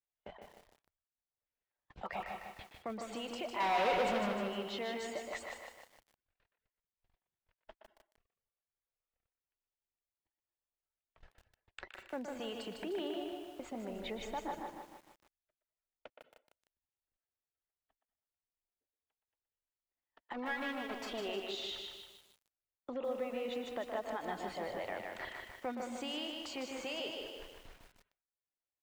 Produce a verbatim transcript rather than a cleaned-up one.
Okay, from C to A is a major sixth. From C to B is a major seventh. I'm learning the T H little abbreviations, but that's not necessary later. From C to C